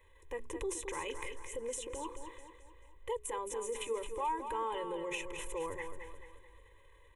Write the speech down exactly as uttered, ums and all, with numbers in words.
Spectable strike, said Mister Bell. That sounds as if you are far gone in the worship of Thor.